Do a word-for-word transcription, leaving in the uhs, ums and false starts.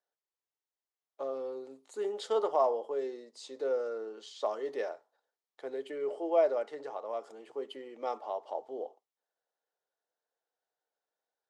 嗯，自行车的话，我会骑的少一点，可能去户外的话，天气好的话，可能就会去慢跑、跑步。